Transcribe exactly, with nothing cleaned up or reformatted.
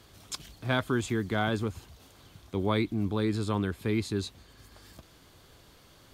heifers here, guys, with the white and blazes on their faces.